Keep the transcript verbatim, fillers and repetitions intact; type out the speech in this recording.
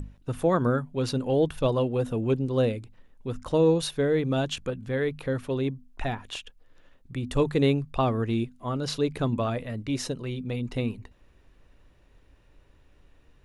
The former was an old fellow with a wooden leg, with clothes very much but very carefully patched, betokening poverty, honestly come by and decently maintained.